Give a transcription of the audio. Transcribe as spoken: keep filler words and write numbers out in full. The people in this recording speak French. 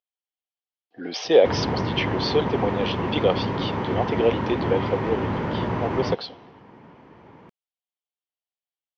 Le séax constitue le seul témoignage épigraphique de l'intégralité de l'alphabet runique anglo-saxon.